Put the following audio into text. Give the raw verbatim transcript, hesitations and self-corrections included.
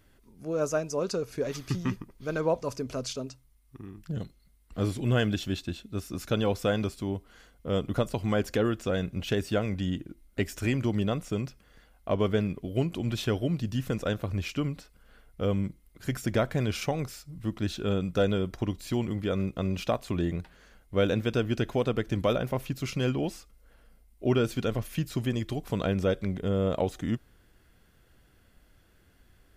wo er sein sollte für A T P, wenn er überhaupt auf dem Platz stand. Ja, also es ist unheimlich wichtig. Das, es kann ja auch sein, dass du, äh, du kannst auch ein Myles Garrett sein, ein Chase Young, die extrem dominant sind, aber wenn rund um dich herum die Defense einfach nicht stimmt, ähm, kriegst du gar keine Chance, wirklich äh, deine Produktion irgendwie an, an den Start zu legen. Weil entweder wird der Quarterback den Ball einfach viel zu schnell los oder es wird einfach viel zu wenig Druck von allen Seiten äh, ausgeübt.